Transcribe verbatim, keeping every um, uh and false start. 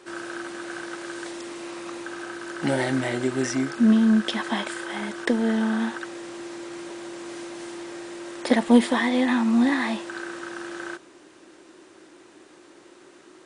Non è meglio così. Minchia, fa effetto però. Ce la puoi fare, Ramo, dai.